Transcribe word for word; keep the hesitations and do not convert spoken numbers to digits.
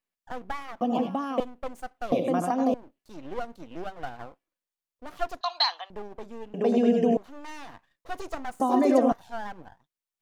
เอาบ้าก็เนี่ยเป็นเป็นสเตจมาตั้งกี่เรื่องกี่เรื่องแล้วแล้วเขาจะต้องแบ่งกันดูไปยืนไปยืนดูข้างหน้าเพื่อที่จะมาซ้อมในโรงละครเหรอ